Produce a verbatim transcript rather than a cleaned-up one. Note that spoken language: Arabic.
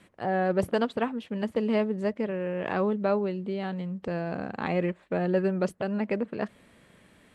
أه بس انا بصراحة مش من الناس اللي هي بتذاكر اول باول دي، يعني انت عارف، آه، لازم بستنى كده في الاخر